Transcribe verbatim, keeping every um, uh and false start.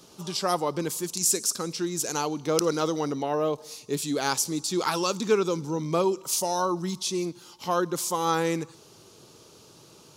to travel. I've been to fifty-six countries, and I would go to another one tomorrow if you asked me to. I love to go to the remote, far-reaching, hard-to-find